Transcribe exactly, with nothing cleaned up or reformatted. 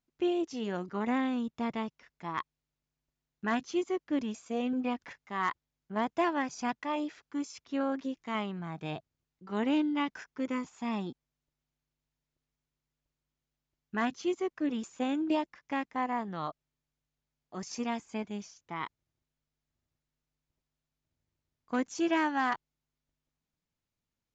ページをご覧いただくか、まちづくり戦略課または社会福祉協議会までご連絡ください。まちづくり戦略課からのお知らせでした。こちらは